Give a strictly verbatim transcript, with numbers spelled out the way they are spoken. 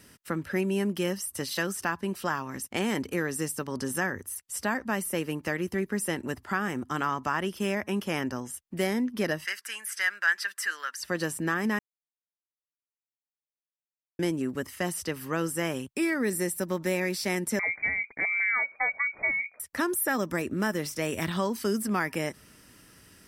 From premium gifts to show-stopping flowers and irresistible desserts, start by saving thirty-three percent with Prime on all body care and candles. Then get a fifteen-stem bunch of tulips for just nine dollars. Menu with festive rosé, irresistible berry chantilly. Come celebrate Mother's Day at Whole Foods Market.